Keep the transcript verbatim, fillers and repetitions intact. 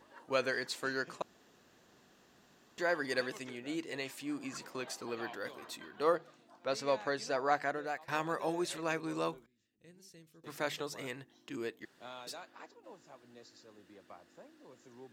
Whether it's for your client driver, get everything you need in a few easy clicks delivered directly to your door. Best of all, prices at rock auto dot com are always reliably low, and the same for professionals and do it yourself. Uh, I don't know if that would necessarily be a bad thing, though, if the